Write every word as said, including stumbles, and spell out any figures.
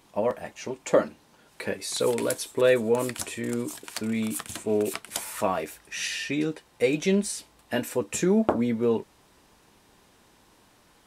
our actual turn. Okay, so let's play one, two, three, four, five shield agents, and for two we will